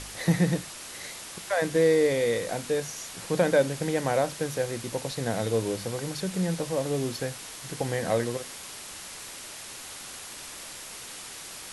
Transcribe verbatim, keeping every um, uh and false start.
Justamente antes, justamente antes que me llamaras, pensé así, tipo cocinar algo dulce, porque me tenía antojo de algo dulce, de comer algo.